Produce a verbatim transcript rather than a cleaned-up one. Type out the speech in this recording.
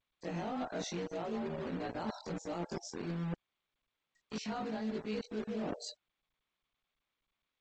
Der Herr erschien Salomo in der Nacht und sagte zu ihm: Ich habe dein Gebet gehört.